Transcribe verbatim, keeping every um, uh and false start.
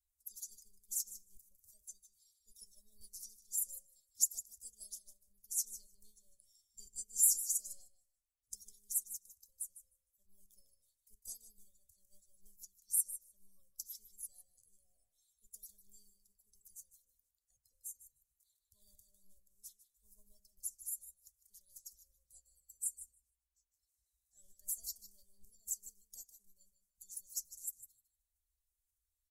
que nous puissions le mettre en pratique et que vraiment notre vie puisse, puisse t'apporter de la joie, que nous puissions devenir des, des, des sources de réjouissance pour toi, Seigneur. Vraiment que, que ta lumière à travers nos vies puisse vraiment toucher les âmes et, et te ramener beaucoup de tes enfants à toi, Seigneur. Parle à travers ma bouche, envoie-moi ton Esprit Saint, que je reste toujours dans ta vérité, Seigneur. Alors le passage que nous allons lire est celui du quatre mai mille neuf cent dix-neuf.